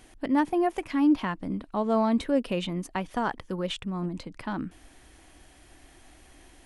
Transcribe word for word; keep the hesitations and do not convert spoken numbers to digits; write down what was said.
But nothing of the kind happened, although on two occasions I thought the wished moment had come.